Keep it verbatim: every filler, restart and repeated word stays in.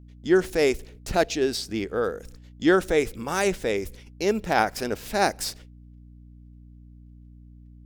Your faith touches the earth. Your faith, my faith, impacts and affects